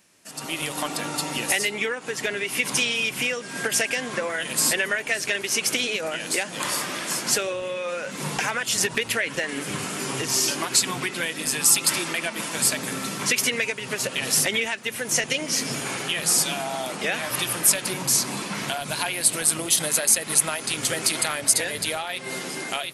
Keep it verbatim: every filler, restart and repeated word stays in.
Video content, yes. And in Europe it's going to be fifty field per second, or yes. in America it's going to be sixty, or yes, yeah. Yes. So how much is the bitrate then? It's the maximum bitrate is uh, sixteen megabit per second. sixteen megabit per second. Yes. And you have different settings? Yes. Uh, yeah. We have different settings. Uh, the highest resolution, as I said, is nineteen twenty times ten eighty i. Uh,